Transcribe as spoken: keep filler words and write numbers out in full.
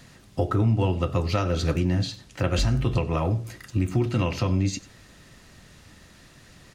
O que un vol de pausades gavines, travessant tot el blau, li furten els somnis